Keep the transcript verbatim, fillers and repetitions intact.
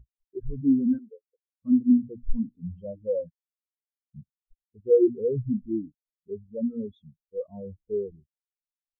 It will be remembered that the fundamental point in Javert, though all he drew was veneration for our authority,